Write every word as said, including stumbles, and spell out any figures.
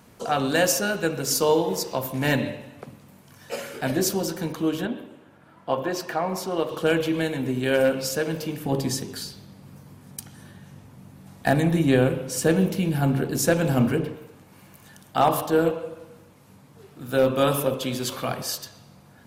are lesser than the souls of men. And this was the conclusion of this council of clergymen in the year seventeen forty-six. And in the year seventeen hundred, seven hundred, after the birth of Jesus Christ,